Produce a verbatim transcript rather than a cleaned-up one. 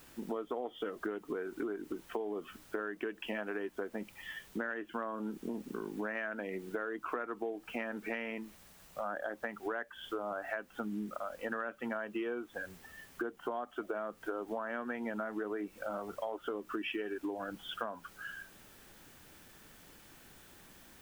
was also good, with, with full of very good candidates. I think Mary Throne ran a very credible campaign. Uh, I think Rex uh, had some uh, interesting ideas and good thoughts about uh, Wyoming, and I really uh, also appreciated Lawrence Strumpf.